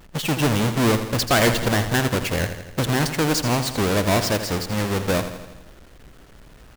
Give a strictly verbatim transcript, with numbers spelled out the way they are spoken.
Mister Jimmy, who aspired to the mathematical chair, was master of a small school of all sexes near Woodville.